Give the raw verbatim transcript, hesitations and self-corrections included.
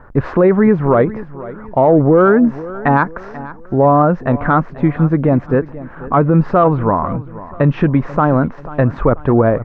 If slavery is right, all words, acts, laws, and constitutions against it are themselves wrong, and should be silenced and swept away.